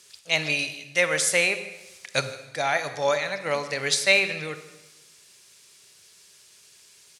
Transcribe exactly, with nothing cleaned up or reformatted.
and we they were saved. A guy, a boy, and a girl. They were saved, and we were